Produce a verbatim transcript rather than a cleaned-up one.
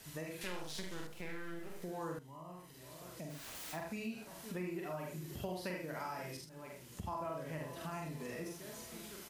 they feel super cared for and loved and happy. They like pulsate their eyes and they like pop out of their head a tiny bit. It's,